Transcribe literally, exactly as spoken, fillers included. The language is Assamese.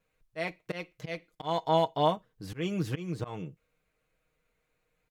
টেক টেক ঠেক অ অ অ ঝ্ৰিং ঝ্ৰিং ঝং